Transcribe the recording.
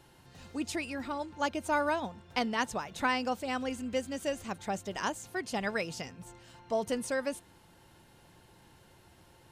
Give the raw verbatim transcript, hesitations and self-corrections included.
We treat your home like it's our own, and that's why Triangle families and businesses have trusted us for generations. Bolton Service